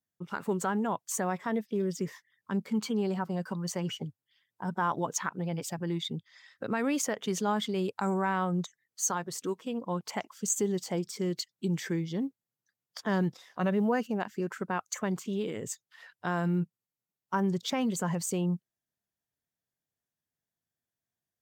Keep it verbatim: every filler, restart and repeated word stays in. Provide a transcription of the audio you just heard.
platforms I'm not. So I kind of feel as if I'm continually having a conversation about what's happening in its evolution. But my research is largely around cyberstalking or tech-facilitated intrusion. Um, and I've been working in that field for about twenty years. Um, and the changes I have seen